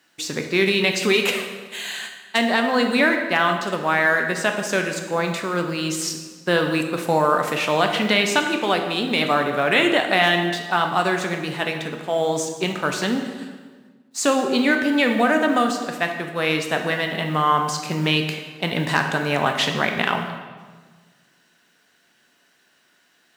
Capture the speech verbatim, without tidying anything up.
civic duty next week. And Emily, we are down to the wire. This episode is going to release the week before official election day. Some people like me may have already voted, and um, others are going to be heading to the polls in person. So in your opinion, what are the most effective ways that women and moms can make an impact on the election right now?